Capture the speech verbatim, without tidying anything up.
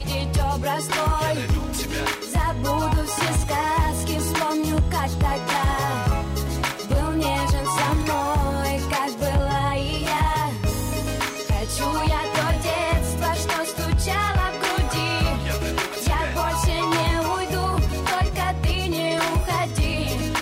Простой. Забуду все сказки, вспомню, как тогда был нежен со мной, как была и я. Хочу я то детство, что стучало в груди. Я больше не уйду, только ты не уходи.